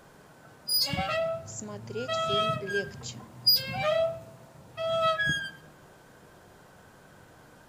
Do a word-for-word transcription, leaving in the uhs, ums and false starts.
смотреть фильм легче